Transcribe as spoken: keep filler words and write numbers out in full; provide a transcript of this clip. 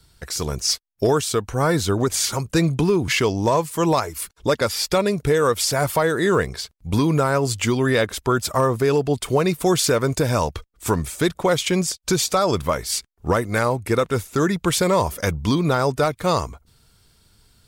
excellence. Or surprise her with something blue she'll love for life, like a stunning pair of sapphire earrings. Blue Nile's jewelry experts are available twenty-four seven to help, from fit questions to style advice. Right now, get up to thirty percent off at Blue Nile dot com.